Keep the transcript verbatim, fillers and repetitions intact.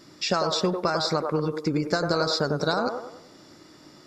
Ja al seu pas la productivitat de la central